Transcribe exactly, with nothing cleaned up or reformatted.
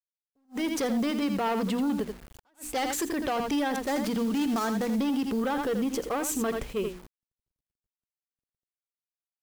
उं'दे चंदे दे बावजूद अस टैक्स कटौती आस्तै जरूरी मानदंडें गी पूरा करने च असमर्थ हे।